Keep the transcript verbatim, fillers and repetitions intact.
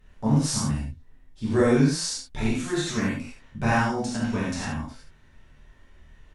on the sign. He rose, paid for his drink, bowed, and went out.